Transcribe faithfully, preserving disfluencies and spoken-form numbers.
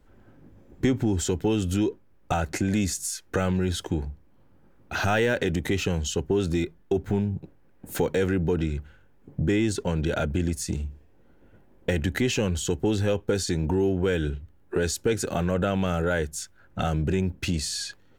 People suppose do at least primary school. Higher education suppose dey open for everybody based on their ability. Education suppose help person grow well, respect another man right, and bring peace.